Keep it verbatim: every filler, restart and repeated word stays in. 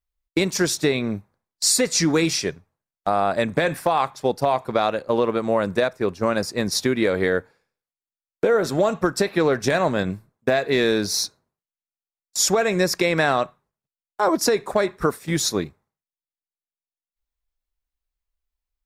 interesting situation. Uh, and Ben Fox will talk about it a little bit more in depth. He'll join us in studio here. There is one particular gentleman that is sweating this game out, I would say, quite profusely.